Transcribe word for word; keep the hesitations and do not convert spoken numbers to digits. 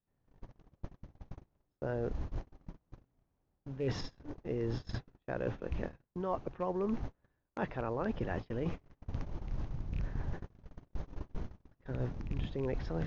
So this is shadow flicker, not a problem. I kind of like it actually. Kind of interesting and exciting.